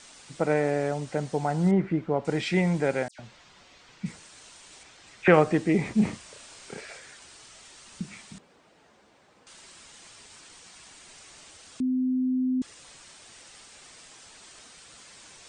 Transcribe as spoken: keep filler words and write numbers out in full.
Sempre un tempo magnifico, a prescindere. Stereotipi.